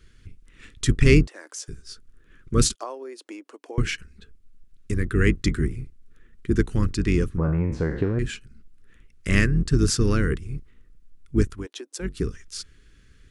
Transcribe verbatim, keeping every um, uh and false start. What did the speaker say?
To pay taxes must always be proportioned, in a great degree, to the quantity of money in circulation, and to the celerity with which it circulates.